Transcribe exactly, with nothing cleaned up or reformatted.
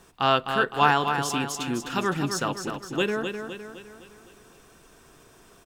Uh, Kurt Wilde proceeds to cover himself with glitter.